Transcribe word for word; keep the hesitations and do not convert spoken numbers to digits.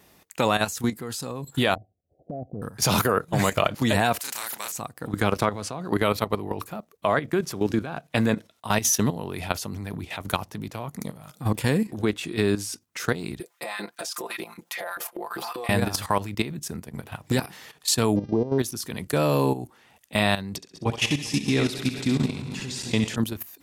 the last week or so. Yeah. Soccer. Soccer. Oh, my God. We have to talk about soccer. We got to talk about soccer. We got to talk about the World Cup. All right, good. So we'll do that. And then I similarly have something that we have got to be talking about. Okay. Which is trade and escalating tariff wars oh, and yeah. this Harley-Davidson thing that happened. Yeah. So where is this going to go? And what should C E Os be doing in terms of